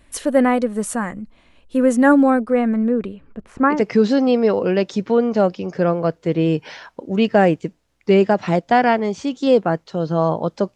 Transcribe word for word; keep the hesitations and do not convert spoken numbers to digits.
For the Knight of the Sun, he was no more grim and moody, but smiling. 교수님이 원래 기본적인 그런 것들이 우리가 이제 뇌가 발달하는 시기에 맞춰서 어떻게